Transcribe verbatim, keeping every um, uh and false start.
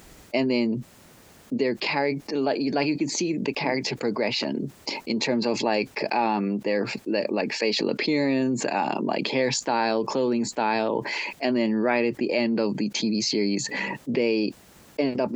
and then their character, like like you can see the character progression in terms of like um their like facial appearance, um like hairstyle, clothing style, and then right at the end of the T V series they end up